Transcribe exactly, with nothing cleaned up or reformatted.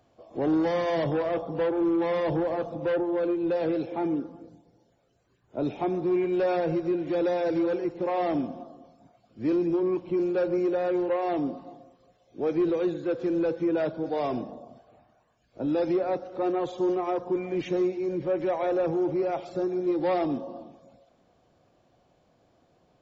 والله أكبر الله أكبر ولله الحمد. الحمد لله ذي الجلال والإكرام، ذي الملك الذي لا يرام، وذي العزة التي لا تضام، الذي أتقن صنع كل شيء فجعله في أحسن نظام،